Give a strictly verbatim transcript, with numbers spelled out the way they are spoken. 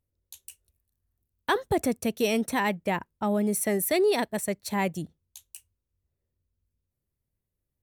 An fatattaki ‘yan ta'adda a wani sansani a ƙasar Chadi.